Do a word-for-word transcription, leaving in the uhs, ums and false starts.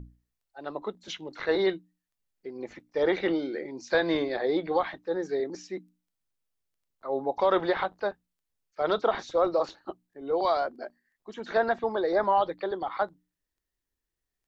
انا ما كنتش متخيل ان في التاريخ الانساني هيجي واحد تاني زي ميسي او مقارب ليه حتى، فنطرح السؤال ده اصلا اللي هو ما كنتش متخيل ان في يوم من الايام اقعد اتكلم مع حد